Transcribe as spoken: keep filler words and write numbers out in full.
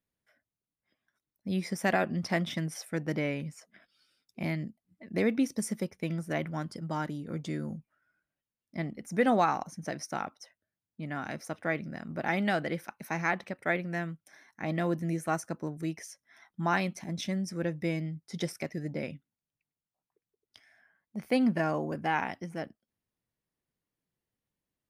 I used to set out intentions for the days, and there would be specific things that I'd want to embody or do. And it's been a while since I've stopped. You know, I've stopped writing them, but I know that if if I had kept writing them, I know within these last couple of weeks, my intentions would have been to just get through the day. The thing though with that is that